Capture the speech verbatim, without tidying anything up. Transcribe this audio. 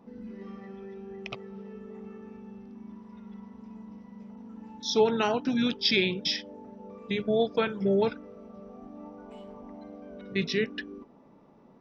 So now to view change, remove one more digit